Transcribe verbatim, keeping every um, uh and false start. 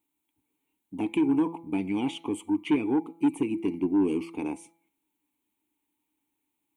Dakigunok baino askoz gutxiagok hitz egiten dugu euskaraz.